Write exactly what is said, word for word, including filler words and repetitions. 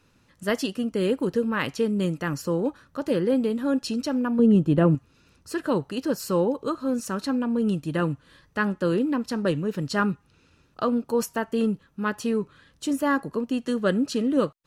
Giá trị kinh tế của thương mại trên nền tảng số có thể lên đến hơn chín trăm năm mươi nghìn tỷ đồng. Xuất khẩu kỹ thuật số ước hơn sáu trăm năm mươi nghìn tỷ đồng, tăng tới năm trăm bảy mươi phần trăm. Ông Konstantin Matthew, chuyên gia của công ty tư vấn chiến lược